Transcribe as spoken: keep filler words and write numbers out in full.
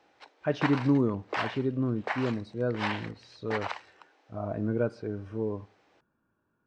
очередную, очередную тему, связанную с э, эмиграцией в